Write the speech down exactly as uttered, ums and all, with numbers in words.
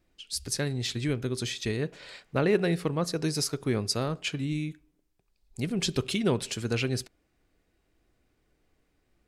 specjalnie nie śledziłem tego, co się dzieje, no ale jedna informacja dość zaskakująca, czyli nie wiem, czy to keynote, czy wydarzenie